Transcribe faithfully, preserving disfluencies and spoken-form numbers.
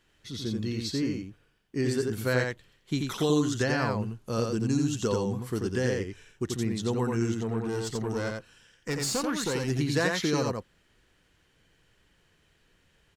in D C is that, in fact, he closed down uh, the news dome for the day, which means no more news, no more this, no more that. And some are saying that he's actually on a